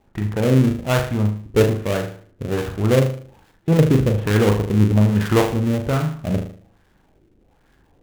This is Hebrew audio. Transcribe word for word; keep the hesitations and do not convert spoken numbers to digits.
תתקיים מפאת יום ספציפיי וכו'. אם יש לכם שאלות, אתם מוזמנים לשלוח לנו אותן.